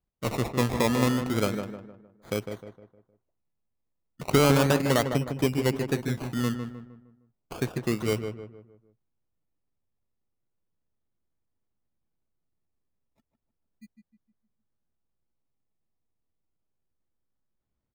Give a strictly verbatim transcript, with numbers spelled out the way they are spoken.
Nossa fome é muito grande, certo? Provavelmente vai demorar quanto tempo vai ter que ter esse projeto?